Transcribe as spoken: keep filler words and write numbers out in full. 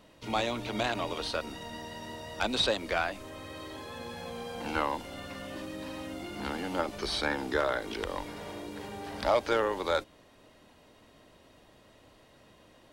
My own command all of a sudden. I'm the same guy. No. No, you're not the same guy, Joe. Out there over that